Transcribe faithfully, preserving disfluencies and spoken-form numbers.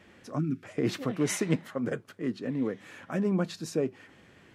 It's on the page, but we're singing from that page anyway. I think much to say,